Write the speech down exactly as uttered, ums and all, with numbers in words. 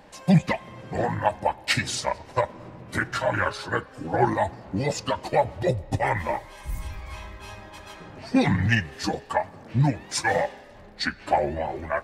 Scusa, donna pacchissa, te callas rekurolla uoska qua bobbana. Honni joka, nutsa, si kauan una